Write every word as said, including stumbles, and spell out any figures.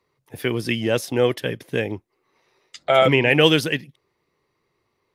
If it was a yes, no type thing. Um, I mean, I know there's a,